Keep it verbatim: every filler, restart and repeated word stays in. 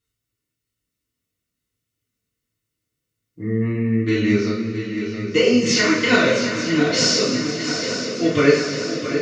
Hum, beleza. Dez já, cara. Nossa. Pô, parece.